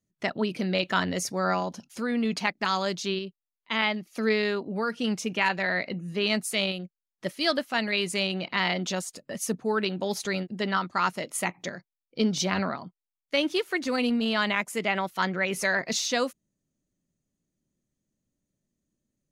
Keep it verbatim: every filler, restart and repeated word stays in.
that we can make on this world through new technology and through working together, advancing the field of fundraising and just supporting, bolstering the nonprofit sector in general. Thank you for joining me on Accidental Fundraiser, a show